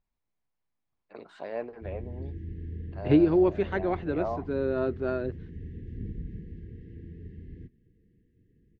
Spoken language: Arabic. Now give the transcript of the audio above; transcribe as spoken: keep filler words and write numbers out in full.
الخيال العلمي. هي هو في آه حاجة واحدة يعني بس ت... اه ت...